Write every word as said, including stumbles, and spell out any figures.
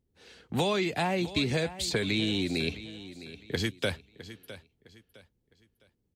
Voi äiti höpsöliini. Ja sitten, ja sitten, ja sitten, ja sitten.